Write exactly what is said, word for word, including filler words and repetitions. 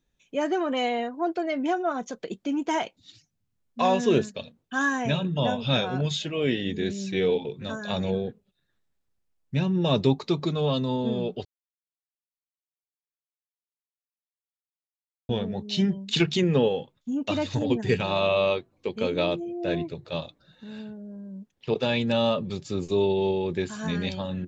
いや、でもね、ほんとね、ミャンマーはちょっと行ってみたい。ああ、そうでうん。すか。ミャはい。なンマー、はい、んか、面白ういですん、よ。な、あはい。の、ミャンマー独特のあの、うん。おうもう、キンん。キラキンの、キンキあの、おラキンなんだ。寺とえかがあったりえ。とか、うん。巨大な仏像ですね。涅槃はい。